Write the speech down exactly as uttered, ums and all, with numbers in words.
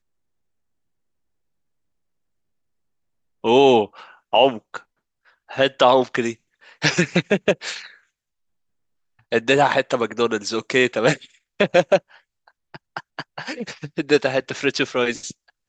اوه. عمق. حته عمق دي. اديتها حته ماكدونالدز، اوكي تمام. اديتها حته فريتش فرايز.